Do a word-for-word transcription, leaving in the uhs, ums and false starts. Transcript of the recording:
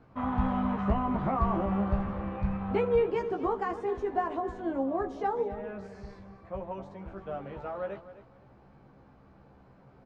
From home. Didn't you get the book I sent you about hosting an award show? Yes, co-hosting for dummies. I read it.